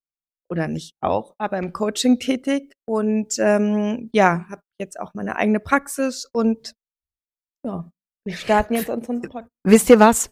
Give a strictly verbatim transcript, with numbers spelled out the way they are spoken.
oder nicht auch, aber im Coaching tätig und, ähm, ja, habe jetzt auch meine eigene Praxis und ja, wir starten jetzt unseren Pod Wisst ihr was?